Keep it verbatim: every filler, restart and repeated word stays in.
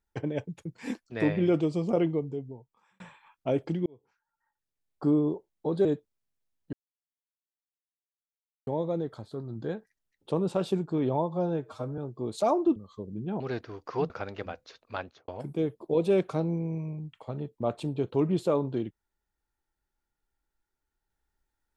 간에 하여튼 돈 네. 빌려줘서 사는 건데 뭐. 아이 그리고 그 어제 영화관에 갔었는데 저는 사실 그 영화관에 가면 그 사운드 나거든요. 아무래도 그것 가는 게 맞죠, 많죠. 근데 어제 간 관이 마침 이제 돌비 사운드 이렇게